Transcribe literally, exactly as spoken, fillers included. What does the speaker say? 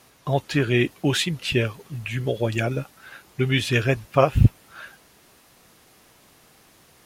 Enterré au cimetière du Mont-Royal, le musée Redpath.